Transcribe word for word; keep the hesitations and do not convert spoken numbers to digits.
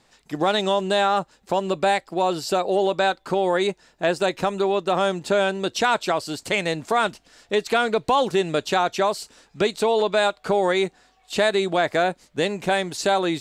Running on now from the back was uh, All About Corey as they come toward the home turn. Muchachos is ten in front. It's going to bolt in. Muchachos beats All About Corey. Chatty Whacker. Then came Sally's